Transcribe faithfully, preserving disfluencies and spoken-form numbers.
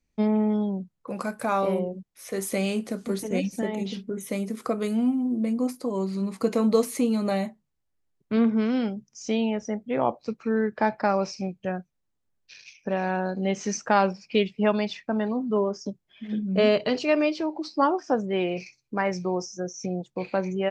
Hum, Com cacau é sessenta por cento, setenta interessante. por cento fica bem, bem gostoso. Não fica tão docinho, né? Uhum, sim, eu sempre opto por cacau, assim, pra, pra nesses casos que ele realmente fica menos doce. Uhum. É, antigamente eu costumava fazer mais doces, assim, tipo, eu fazia